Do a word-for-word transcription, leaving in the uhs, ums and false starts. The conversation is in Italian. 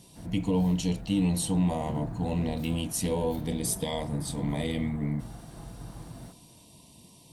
un piccolo concertino, insomma, con l'inizio dell'estate, insomma, e,